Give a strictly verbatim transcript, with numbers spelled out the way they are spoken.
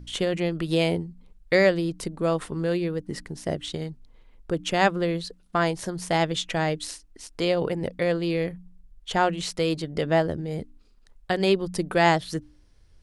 children begin early to grow familiar with this conception, but travelers find some savage tribes still in the earlier childish stage of development, unable to grasp the